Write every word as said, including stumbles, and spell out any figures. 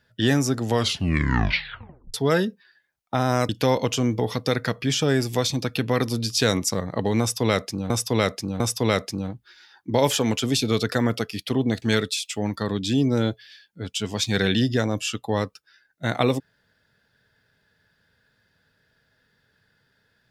język właśnie Sway, a i to, o czym bohaterka pisze, jest właśnie takie bardzo dziecięce, albo nastoletnie, nastoletnie, nastoletnie. Bo owszem, oczywiście dotykamy takich trudnych, śmierć członka rodziny, czy właśnie religia na przykład, ale w